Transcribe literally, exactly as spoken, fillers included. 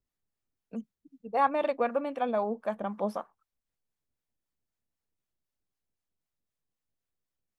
Déjame recuerdo mientras la buscas, tramposa.